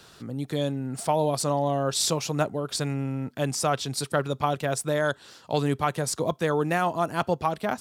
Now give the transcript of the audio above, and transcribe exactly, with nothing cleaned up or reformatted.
And you can follow us on all our social networks and, and such and subscribe to the podcast there. All the new podcasts go up there. We're now on Apple Podcasts.